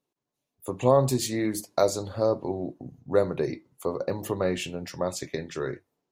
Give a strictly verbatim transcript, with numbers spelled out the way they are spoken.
The plant is used as an herbal remedy for inflammation and traumatic injury.